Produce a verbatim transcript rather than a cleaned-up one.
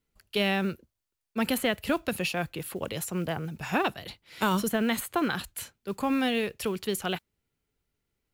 Och eh, man kan säga att kroppen försöker få det som den behöver. Ja. Så sen nästa natt, då kommer du troligtvis ha lätt